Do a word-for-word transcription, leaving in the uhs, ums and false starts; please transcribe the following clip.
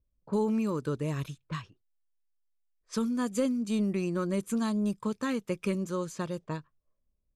光明度でありたい。そんな全人類の熱願に応えて建造された